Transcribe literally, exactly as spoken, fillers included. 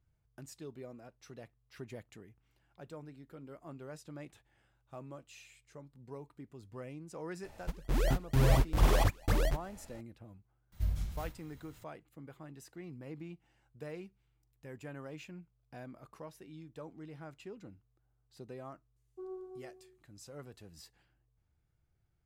and still be on that tra- trajectory. I don't think you can under- underestimate how much Trump broke people's brains. Or is it that the pajama party don't mind staying at home, fighting the good fight from behind a screen? Maybe they, their generation um, across the E U, don't really have children, so they aren't yet conservatives.